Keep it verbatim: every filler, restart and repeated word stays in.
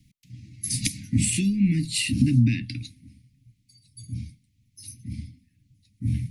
So much the better.